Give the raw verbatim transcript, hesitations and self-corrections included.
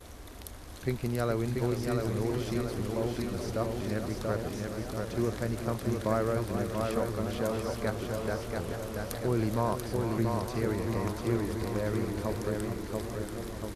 Pink and yellow invoices and order sheets and folded and stuffed in every crevice. Two a penny company biros and every shotgun shells scattered. Oily marks and green interior gave interior to varying culprit.